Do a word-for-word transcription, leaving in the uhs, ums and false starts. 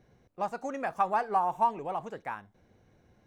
รอสักครู่นี่หมายความว่ารอห้องหรือว่ารอผู้จัดการ